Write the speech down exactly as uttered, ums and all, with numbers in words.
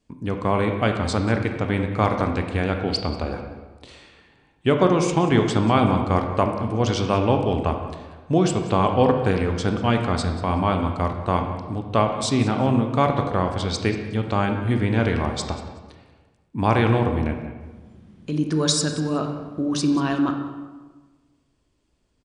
joka oli aikansa merkittävin kartantekijä ja kustantaja. Jokorius Hondiuksen maailmankartta vuosisadan lopulta muistuttaa Orteliuksen aikaisempaa maailmankarttaa, mutta siinä on kartograafisesti jotain hyvin erilaista. Marjo Nurminen. Eli tuossa tuo uusi maailma